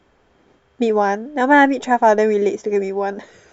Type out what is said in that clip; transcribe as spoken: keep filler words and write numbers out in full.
meet one nevermind ah meet twelve ah then we late still can meet one